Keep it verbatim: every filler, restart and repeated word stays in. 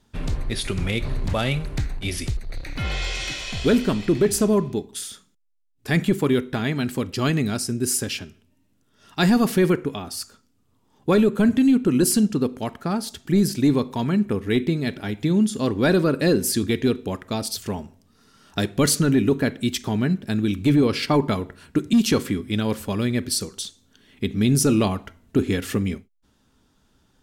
is to make buying easy. Welcome to Bits About Books. Thank you for your time and for joining us in this session. I have a favor to ask. While you continue to listen to the podcast, please leave a comment or rating at iTunes or wherever else you get your podcasts from. I personally look at each comment and will give you a shout out to each of you in our following episodes. It means a lot to hear from you.